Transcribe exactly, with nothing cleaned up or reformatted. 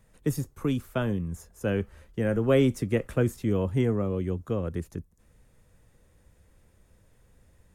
This is pre-phones. So, you know, the way to get close to your hero or your god is to